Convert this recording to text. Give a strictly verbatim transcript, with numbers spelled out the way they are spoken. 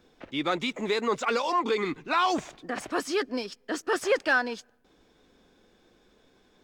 Die Banditen werden uns alle umbringen. Lauft! Das passiert nicht. Das passiert gar nicht.